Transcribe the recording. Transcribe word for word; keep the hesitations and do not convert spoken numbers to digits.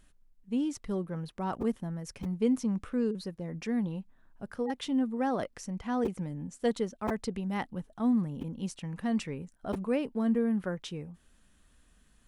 These pilgrims brought with them as convincing proofs of their journey a collection of relics and talismans such as are to be met with only in Eastern countries, of great wonder and virtue.